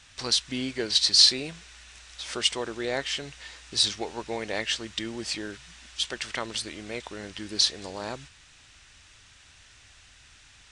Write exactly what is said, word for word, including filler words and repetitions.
plus B goes to C. It's first order reaction. This is what we're going to actually do with your spectrophotometers that you make. We're going to do this in the lab.